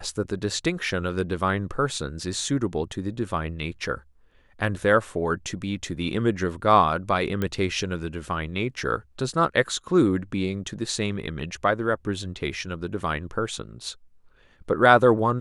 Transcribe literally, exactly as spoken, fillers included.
that the distinction of the divine persons is suitable to the divine nature, and therefore to be to the image of God by imitation of the divine nature does not exclude being to the same image by the representation of the divine persons, but rather one